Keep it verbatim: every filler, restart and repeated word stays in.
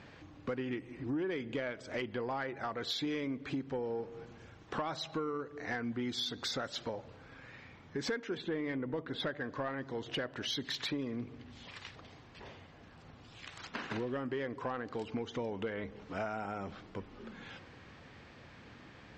but he really gets a delight out of seeing people prosper and be successful. It's interesting in the book of Second Chronicles, chapter sixteen. We're going to be in Chronicles most all day. Uh,